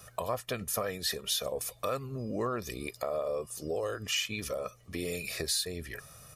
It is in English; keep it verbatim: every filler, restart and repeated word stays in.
often finds himself unworthy of Lord Shiva being his savior.